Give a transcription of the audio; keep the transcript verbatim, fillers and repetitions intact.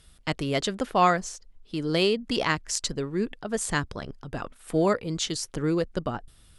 At the edge of the forest, he laid the axe to the root of a sapling about four inches through at the butt.